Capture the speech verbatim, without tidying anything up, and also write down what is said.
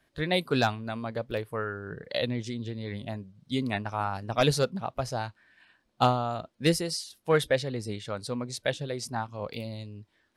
trinay ko lang na mag-apply for energy engineering and yun nga, naka, nakalusot, nakapasa. Uh, this is for specialization. So, mag-specialize na ako in